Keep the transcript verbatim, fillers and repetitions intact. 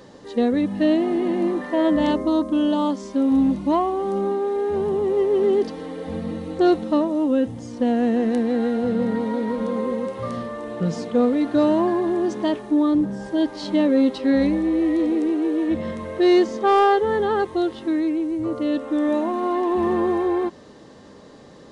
Cherry pink and apple blossom white, the poet said. The story goes that once a cherry tree beside an apple tree did grow.